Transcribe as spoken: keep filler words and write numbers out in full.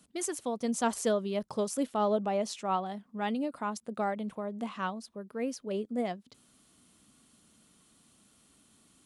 Missus Fulton saw Sylvia, closely followed by Estralla, running across the garden toward the house where Grace Waite lived.